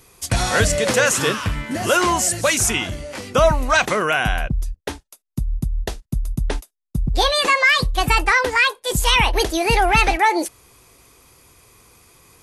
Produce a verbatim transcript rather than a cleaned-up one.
First contestant, Lil Spicy, the Rapper Rat. Give me the mic, cause I don't like to share it with you little rabbit rodents.